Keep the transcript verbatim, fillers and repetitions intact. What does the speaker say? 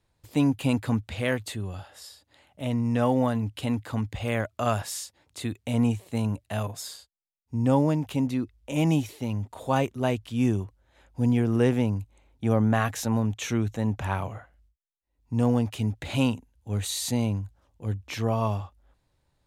Nothing can compare to us, and no one can compare us to anything else. No one can do anything quite like you when you're living your maximum truth and power. No one can paint or sing or draw